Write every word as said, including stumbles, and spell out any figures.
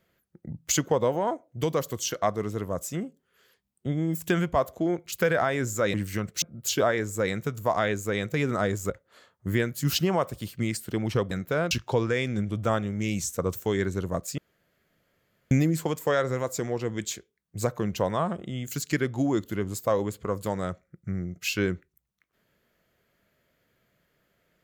Przykładowo dodasz to trzy A do rezerwacji i w tym wypadku cztery A jest zajęte. Wziąć trzy A jest zajęte, dwa A jest zajęte, jeden A jest zajęte. Więc już nie ma takich miejsc, które musiałby być zajęte przy kolejnym dodaniu miejsca do twojej rezerwacji. Innymi słowy, twoja rezerwacja może być zakończona i wszystkie reguły, które zostałyby sprawdzone przy